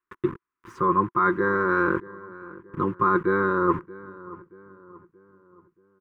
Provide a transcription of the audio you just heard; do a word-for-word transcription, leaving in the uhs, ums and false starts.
O pessoal não paga, não paga